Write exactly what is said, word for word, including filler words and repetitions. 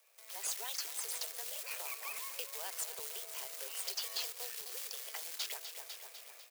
Less writing system than Leapfrog. It works with all LeapPad books to teach important reading and instruction.